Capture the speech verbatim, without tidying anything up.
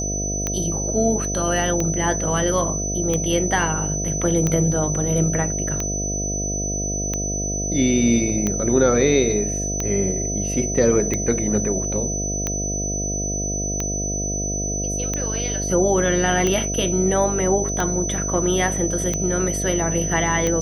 y justo veo algún plato o algo y me tienta, después lo intento poner en práctica. ¿Y alguna vez eh, hiciste algo de TikTok y no te gustó? Que siempre voy a lo seguro. La realidad es que no me gustan muchas comidas, entonces no me suelo arriesgar a algo